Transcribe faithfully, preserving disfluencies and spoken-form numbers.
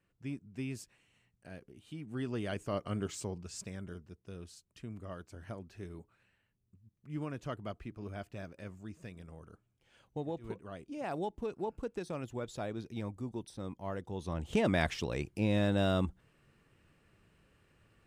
The, these, uh, he really, I thought, undersold the standard that those tomb guards are held to. You want to talk about people who have to have everything in order. Well, we'll put, right. Yeah, we'll put we'll put this on his website. It was, you know, Googled some articles on him actually, and um,